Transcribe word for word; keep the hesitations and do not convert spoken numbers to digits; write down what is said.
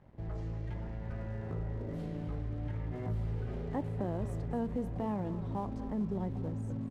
At first, Earth is barren, hot and lifeless.